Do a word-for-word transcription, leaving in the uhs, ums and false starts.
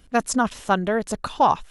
That's not thunder, it's a cough.